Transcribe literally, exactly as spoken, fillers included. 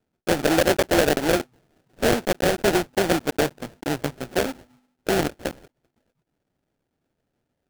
Entenderé que la verdad es importante después del protesta.